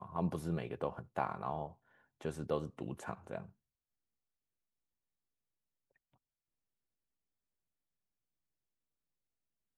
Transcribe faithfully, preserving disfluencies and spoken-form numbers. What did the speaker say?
他们不是每个都很大，然后就是都是赌场这样。